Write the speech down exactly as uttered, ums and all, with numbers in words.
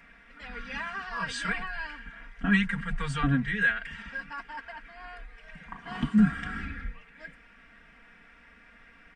There, yeah, oh, sweet. Yeah. Oh, you can put those on and do that.